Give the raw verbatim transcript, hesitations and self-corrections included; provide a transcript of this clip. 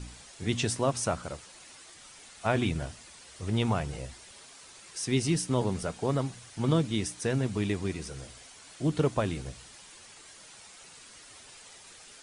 Вячеслав Сахаров. Алина. Внимание! В связи с новым законом многие сцены были вырезаны. Утро Полины.